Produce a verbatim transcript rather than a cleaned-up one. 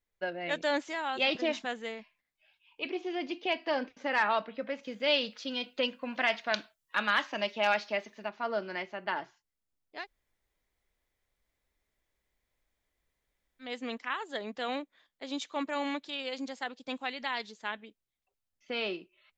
Eu tô ansiosa e aí, pra gente fazer. E precisa de que tanto, será? Ó, porque eu pesquisei, tinha, tem que comprar, tipo, a, a massa, né? Que eu acho que é essa que você tá falando, né? Essa D A S. Mesmo em casa, então a gente compra uma que a gente já sabe que tem qualidade, sabe? Sei.